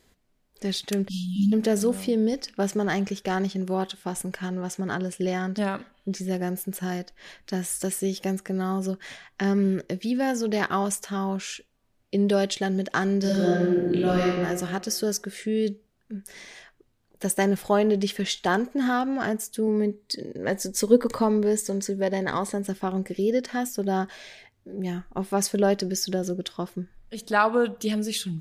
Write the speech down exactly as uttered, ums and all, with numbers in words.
Das stimmt. Man nimmt da so viel mit, was man eigentlich gar nicht in Worte fassen kann, was man alles lernt ja. in dieser ganzen Zeit. Das, das sehe ich ganz genauso. Ähm, wie war so der Austausch in Deutschland mit anderen Leuten? Also hattest du das Gefühl, dass deine Freunde dich verstanden haben, als du mit, als du zurückgekommen bist und über deine Auslandserfahrung geredet hast? Oder ja, auf was für Leute bist du da so getroffen? Ich glaube, die haben sich schon